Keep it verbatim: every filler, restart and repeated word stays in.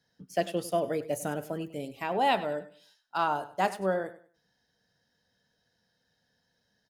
sexual assault rate, that's not a funny thing. However, uh, that's where